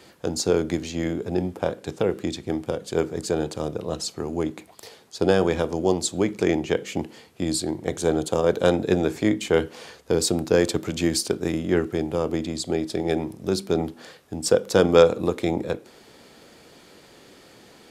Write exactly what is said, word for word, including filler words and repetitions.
and so gives you an impact, a therapeutic impact of exenatide that lasts for a week. So now we have a once weekly injection using exenatide, and in the future there was some data produced at the European Diabetes meeting in Lisbon in September looking at